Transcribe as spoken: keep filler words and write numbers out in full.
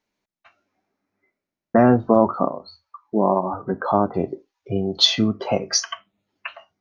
Band vocals were recorded in two takes.